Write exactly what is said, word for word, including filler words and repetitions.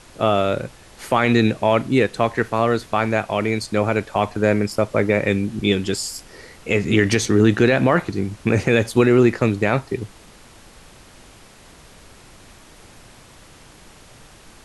uh, find an aud yeah, talk to your followers, find that audience, know how to talk to them and stuff like that, and you know, just it, you're just really good at marketing. That's what it really comes down to.